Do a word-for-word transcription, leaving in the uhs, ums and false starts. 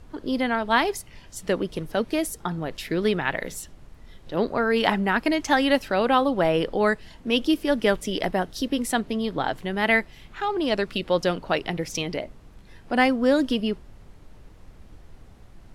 need in our lives so that we can focus on what truly matters. Don't worry, I'm not going to tell you to throw it all away or make you feel guilty about keeping something you love, no matter how many other people don't quite understand it. But I will give you